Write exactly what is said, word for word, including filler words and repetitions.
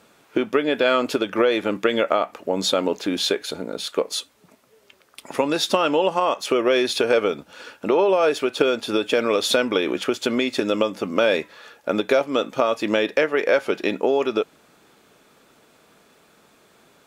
Who bring her down to the grave and bring her up. First Samuel two six, I think that's Scott's. From this time all hearts were raised to heaven, and all eyes were turned to the General Assembly, which was to meet in the month of May, and the government party made every effort in order that